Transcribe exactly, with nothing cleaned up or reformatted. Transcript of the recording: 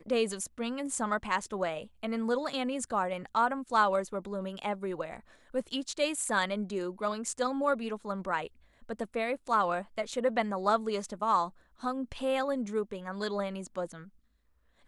days of spring and summer passed away, and in little Annie's garden, autumn flowers were blooming everywhere, with each day's sun and dew growing still more beautiful and bright. But the fairy flower, that should have been the loveliest of all, hung pale and drooping on little Annie's bosom.